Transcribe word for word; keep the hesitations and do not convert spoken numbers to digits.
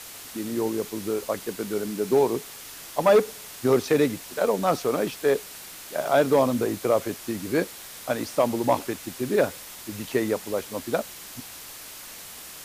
yeni yol yapıldı A K P döneminde, doğru. Ama hep görsele gittiler. Ondan sonra işte Erdoğan'ın da itiraf ettiği gibi hani İstanbul'u mahvettik dedi ya, dikey yapılaşma falan.